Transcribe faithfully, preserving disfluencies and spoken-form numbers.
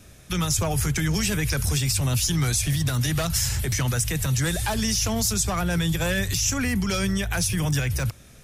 Demain soir au fauteuil rouge avec la projection d'un film suivi d'un débat. Et puis en basket, un duel alléchant ce soir à la Maigret. Cholet-Boulogne à suivre en direct à